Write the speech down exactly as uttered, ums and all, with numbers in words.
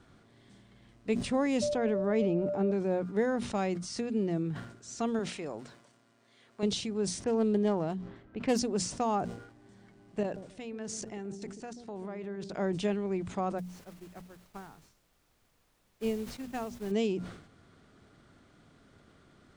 Victoria started writing under the rarefied pseudonym Summerfield when she was still in Manila, because it was thought that famous and successful writers are generally products of the upper class. In two thousand eight,